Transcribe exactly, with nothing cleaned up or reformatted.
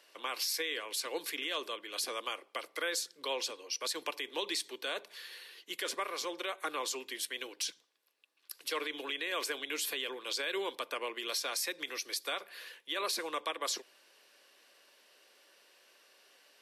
de Mar ser el segon filial del Vilassar de Mar per tres gols a dos. Va ser un partit molt disputat i que es va resoldre en els últims minuts. Jordi Moliner als deu minuts feia l'u a zero, empatava el Vilassar set minuts més tard i a la segona part va sortir